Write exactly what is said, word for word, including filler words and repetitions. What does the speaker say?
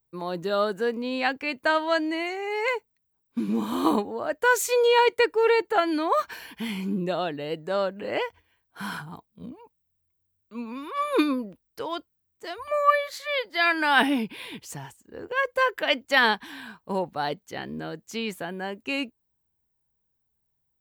もう上手に焼けたわね。まあ、私に焼いてくれたの？どれどれ。うん、とってもおいしいじゃない。さすがタカちゃん。おばあちゃんの小さなケーキ